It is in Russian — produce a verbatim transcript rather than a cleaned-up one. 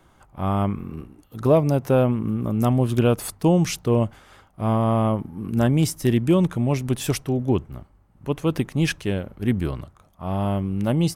А главное это, на мой взгляд, в том, что а, на месте ребенка может быть все что угодно. Вот в этой книжке ребенок, а на месте